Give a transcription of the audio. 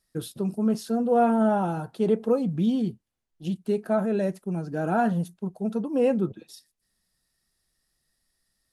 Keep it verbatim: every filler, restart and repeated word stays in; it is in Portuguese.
estão começando a querer proibir de ter carro elétrico nas garagens por conta do medo desse.